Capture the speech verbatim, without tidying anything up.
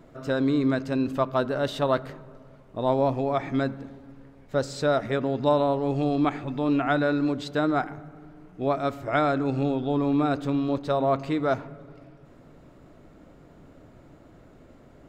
تميمة فقد أشرك. رواه أحمد. فالساحر ضرره محض على المجتمع، وأفعاله ظلمات متراكبة.